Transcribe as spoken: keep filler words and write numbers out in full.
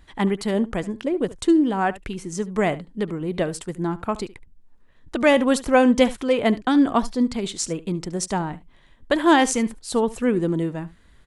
and returned presently with two large pieces of bread, liberally dosed with narcotic. The bread was thrown deftly and unostentatiously into the sty, but Hyacinth saw through the manoeuvre.